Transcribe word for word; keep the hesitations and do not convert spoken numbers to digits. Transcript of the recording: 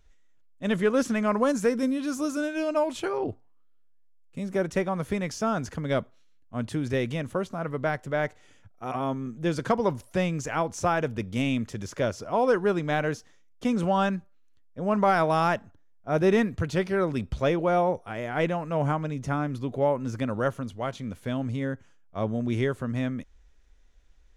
And if you're listening on Wednesday, then you're just listening to an old show. Kings got to take on the Phoenix Suns coming up on Tuesday. Again, first night of a back-to-back. Um, there's a couple of things outside of the game to discuss. All that really matters, Kings won. They won by a lot. Uh, they didn't particularly play well. I, I don't know how many times Luke Walton is going to reference watching the film here uh, when we hear from him.